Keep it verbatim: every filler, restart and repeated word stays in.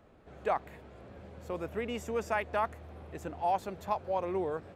Duck. So the three D Suicide Duck is an awesome topwater lure